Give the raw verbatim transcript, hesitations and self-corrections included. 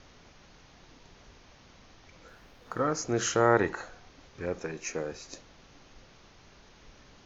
красный шарик пятая часть